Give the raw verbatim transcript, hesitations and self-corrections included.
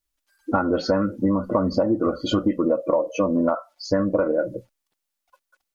Andersen dimostrò in seguito lo stesso tipo di approccio nella Sempreverde.